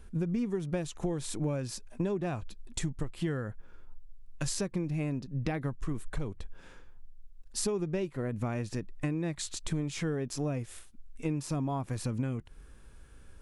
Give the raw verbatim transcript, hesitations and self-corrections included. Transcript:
The beaver's best course was, no doubt, to procure a second-hand dagger-proof coat. So the baker advised it, and next to ensure its life in some office of note.